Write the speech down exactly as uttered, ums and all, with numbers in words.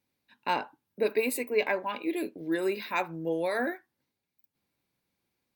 Uh, but basically, I want you to really have more